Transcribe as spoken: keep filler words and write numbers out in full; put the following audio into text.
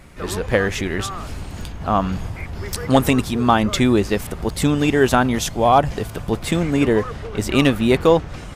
There's the parachuters. Um, one thing to keep in mind too is if the platoon leader is on your squad, if the platoon leader is in a vehicle,